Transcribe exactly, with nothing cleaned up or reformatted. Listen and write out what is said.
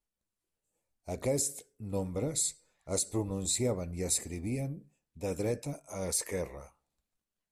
Aquests nombres es pronunciaven i escrivien de dreta a esquerra.